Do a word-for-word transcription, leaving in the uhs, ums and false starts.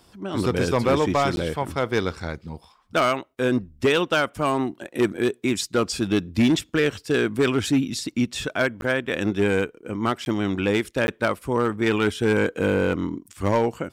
Dus dat is dan wel op basis leven. van vrijwilligheid nog? Nou, een deel daarvan is dat ze de dienstplicht uh, willen ze iets, iets uitbreiden en de uh, maximumleeftijd daarvoor willen ze um, verhogen.